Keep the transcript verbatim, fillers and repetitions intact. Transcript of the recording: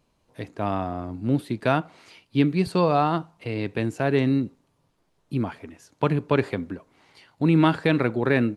esta música y empiezo a eh, pensar en imágenes. Por, por ejemplo, una imagen recurrente